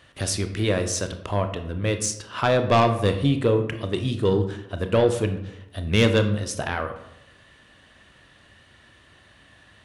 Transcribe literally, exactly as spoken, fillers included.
Cassiopeia is set apart in the midst, high above the he-goat or the eagle and the dolphin, and near them is the arrow.